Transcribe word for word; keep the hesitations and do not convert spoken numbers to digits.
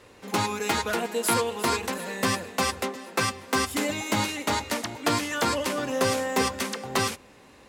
Vorrei parte solo per te. Yeah.